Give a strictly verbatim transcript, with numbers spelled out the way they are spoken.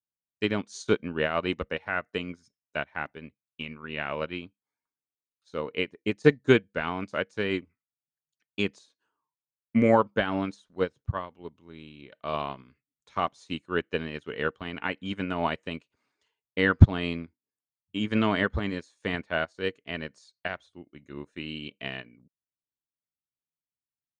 They don't sit in reality, but they have things that happen in reality. So it it's a good balance. I'd say it's more balanced with probably, um, Top Secret than it is with Airplane. I even though I think Airplane even though Airplane is fantastic and it's absolutely goofy and